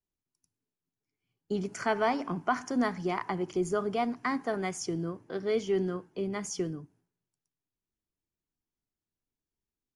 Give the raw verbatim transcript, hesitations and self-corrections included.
Il travaille en partenariat avec les organes internationaux, régionaux et nationaux.